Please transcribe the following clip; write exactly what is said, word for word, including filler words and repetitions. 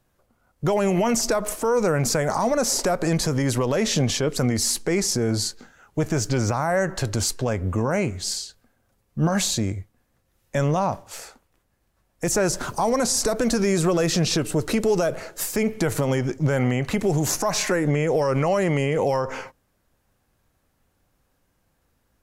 going one step further and saying, I want to step into these relationships and these spaces with this desire to display grace, mercy, and love. It says, I want to step into these relationships with people that think differently than me, people who frustrate me or annoy me or